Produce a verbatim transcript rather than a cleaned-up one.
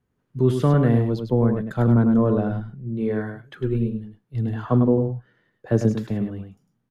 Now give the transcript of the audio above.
Busoni was born at Carmagnola near Turin in a humble peasant family.